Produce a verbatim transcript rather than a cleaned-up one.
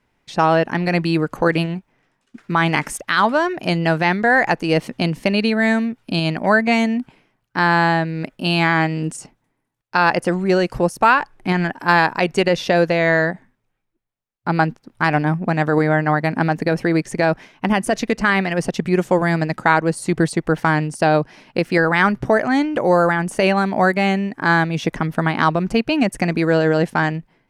solid. I'm going to be recording my next album in November at the Infinity Room in Oregon. Um, and uh, it's a really cool spot. And uh, I did a show there a month, I don't know, whenever we were in Oregon, a month ago, three weeks ago, and had such a good time. And it was such a beautiful room and the crowd was super, super fun. So if you're around Portland or around Salem, Oregon, um, you should come for my album taping. It's going to be really, really fun.